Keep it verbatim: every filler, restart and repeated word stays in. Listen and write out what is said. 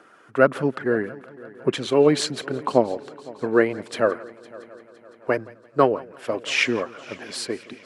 a dreadful period which has always since been called the Reign of Terror, when no one felt sure of his safety.